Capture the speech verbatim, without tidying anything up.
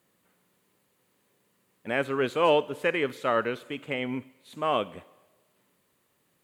And as a result, the city of Sardis became smug.